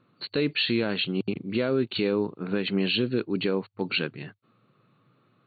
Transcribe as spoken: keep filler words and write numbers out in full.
Z tej przyjaźni Biały Kieł weźmie żywy udział w pogrzebie.